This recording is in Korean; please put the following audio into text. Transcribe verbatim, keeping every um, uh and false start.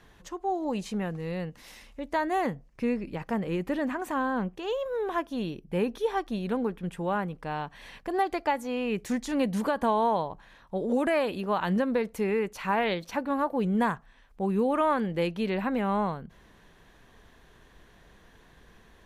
초보이시면은 일단은 그 약간 애들은 항상 게임하기, 내기하기 이런 걸 좀 좋아하니까 끝날 때까지 둘 중에 누가 더 오래 이거 안전벨트 잘 착용하고 있나 뭐 요런 내기를 하면